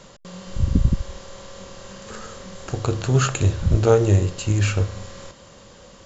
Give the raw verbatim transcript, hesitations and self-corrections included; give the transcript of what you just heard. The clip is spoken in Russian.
покатушки даня и тиша